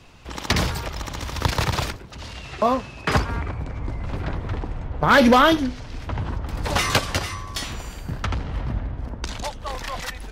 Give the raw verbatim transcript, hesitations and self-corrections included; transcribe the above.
Ó. Behind you, behind you.